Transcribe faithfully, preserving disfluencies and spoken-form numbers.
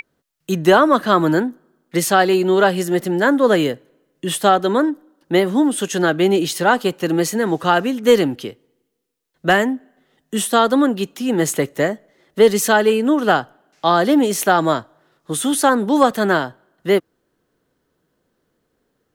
İddia makamının Risale-i Nur'a hizmetimden dolayı üstadımın mevhum suçuna beni iştirak ettirmesine mukabil derim ki, ben üstadımın gittiği meslekte ve Risale-i Nur'la alemi İslam'a, hususan bu vatana ve